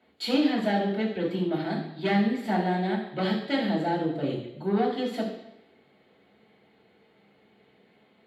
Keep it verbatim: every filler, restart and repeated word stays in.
छह हजार रुपए प्रति माह यानी सालाना बहत्तर हजार रुपए। गोवा के सब